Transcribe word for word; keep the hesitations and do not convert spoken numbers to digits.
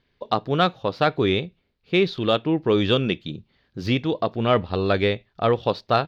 আপোনাক সঁচাকৈয়ে সেই চোলাটোৰ প্ৰয়োজন নেকি যিটো আপোনাৰ ভাল লাগে আৰু সস্তা?